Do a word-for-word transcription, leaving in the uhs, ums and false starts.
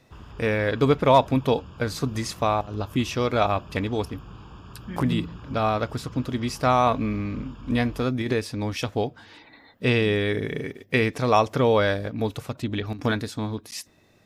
eh, dove però appunto eh, soddisfa la feature a pieni voti. Quindi da, da questo punto di vista mh, niente da dire se non chapeau. E, e tra l'altro è molto fattibile, i componenti sono tutti